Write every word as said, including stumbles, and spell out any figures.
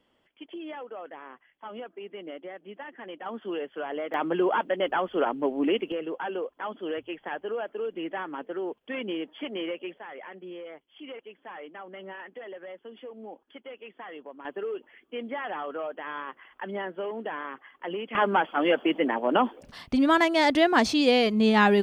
ထိထိရောက်တော့ဒါဆောင်ရွက်ပေးတဲ့တဲ့ဒေသခံတွေတောင်းဆိုရဲဆိုတာလဲဒါမလိုအပ်ပဲနဲ့တောင်းဆိုတာမဟုတ်ဘူးလေတကယ်လို့အဲ့လိုတောင်းဆိုတဲ့ကိစ္စသူတို့ကသူတို့ဒေသမှာသူတို့တွေ့နေဖြစ်နေတဲ့ကိစ္စတွေအန်ဒီရဲ့ရှိတဲ့ကိစ္စတွေနောက်နိုင်ငံအတွက်လည်းပဲဆုံးရှုံးမှုဖြစ်တဲ့ကိစ္စတွေပေါ်မှာသူတို့တင်ပြတာတော့ဒါအမြန်ဆုံးဒါအလေးထားမှဆောင်ရွက်ပေးတင်တာပေါ့နော်ဒီမြန်မာနိုင်ငံအတွင်းမှာရှိတဲ့နေရာတွေ